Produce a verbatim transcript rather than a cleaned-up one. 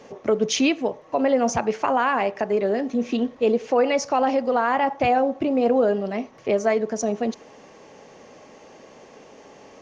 produtivo, como ele não sabe falar, é cadeirante, enfim, ele foi na escola regular até o primeiro ano, né? Fez a educação infantil.